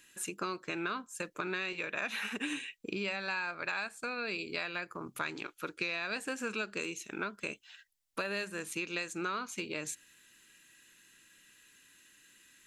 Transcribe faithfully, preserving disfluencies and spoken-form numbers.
así como que no, se pone a llorar y ya la abrazo y ya la acompaño, porque a veces es lo que dicen, ¿no? Que puedes decirles no si ya es